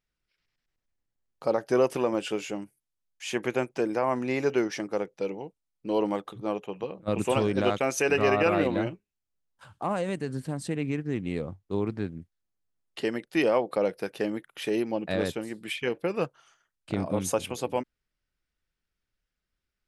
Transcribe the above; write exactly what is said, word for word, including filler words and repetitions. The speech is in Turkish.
Karakteri hatırlamaya çalışıyorum. Shippuden değil. Tamam, Lee ile dövüşen karakter bu. Normal Naruto'da. Bu sonra Edo Naruto'yla, Tensei ile geri gelmiyor mu Gaara'yla. ya? Aa evet, Edo Tensei ile geri geliyor. Doğru dedin. Kemikti ya bu karakter. Kemik şeyi manipülasyon Evet. gibi bir şey yapıyor da. Ya, Kemik saçma manipülasyonu. sapan